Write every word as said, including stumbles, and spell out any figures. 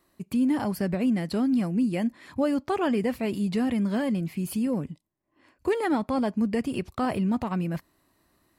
ستين أو سبعين جون يوميا ويضطر لدفع إيجار غال في سيول. كلما طالت مدة إبقاء المطعم مفتوحا